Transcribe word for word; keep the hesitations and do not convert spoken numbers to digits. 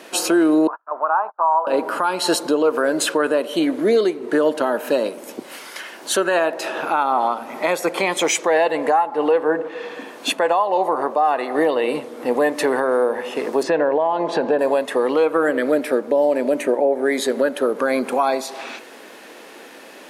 through what I call a crisis deliverance, where that he really built our faith. So that uh, as the cancer spread and God delivered, spread all over her body, really. It went to her, it was in her lungs, and then it went to her liver, and it went to her bone, it went to her ovaries, it went to her brain twice.